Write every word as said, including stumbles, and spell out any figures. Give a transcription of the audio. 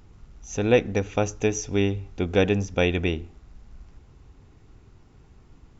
select the fastest way to Gardens by the Bay